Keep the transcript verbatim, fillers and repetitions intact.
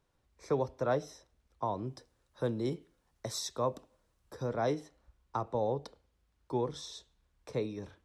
Llywodraeth, ond, hynny, esgob, cyrraedd, a bod, gwrs, ceir.